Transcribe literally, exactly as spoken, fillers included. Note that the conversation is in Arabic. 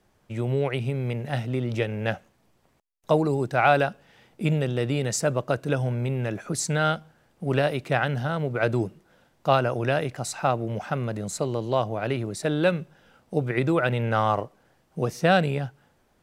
جموعهم من أهل الجنة. قوله تعالى: إن الذين سبقت لهم منا الحسنى أولئك عنها مبعدون. قال: أولئك أصحاب محمد صلى الله عليه وسلم أبعدوا عن النار. والثانية